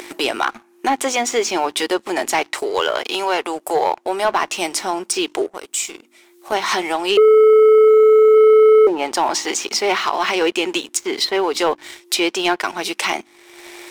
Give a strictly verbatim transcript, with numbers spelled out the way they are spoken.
变嘛。那这件事情我绝对不能再拖了，因为如果我没有把填充剂补回去，会很容易很严重的事情。所以好，我还有一点理智，所以我就决定要赶快去看